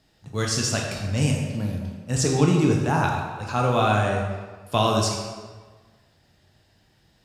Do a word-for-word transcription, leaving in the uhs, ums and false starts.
where it's just like command. command. And it's like, well, what do you do with that? Like, how do I follow this